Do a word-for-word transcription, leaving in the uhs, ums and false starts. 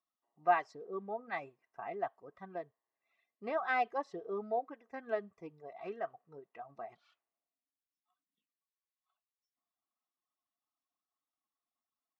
và sự ưa muốn này phải là của Thánh Linh. Nếu ai có sự ưa muốn của Đức Thánh Linh thì người ấy là một người trọn vẹn.